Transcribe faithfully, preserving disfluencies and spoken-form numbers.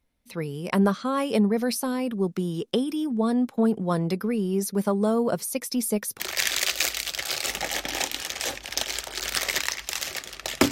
three, and the high in Riverside will be eighty-one point one degrees with a low of sixty-six.